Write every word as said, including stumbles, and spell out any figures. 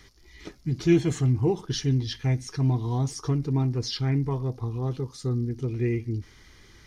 Mit Hilfe von Hochgeschwindigkeitskameras konnte man das scheinbare Paradoxon widerlegen.